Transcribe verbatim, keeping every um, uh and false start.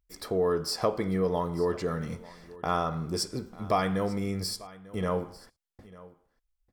towards helping you along your journey. Um, this is by no means, you know,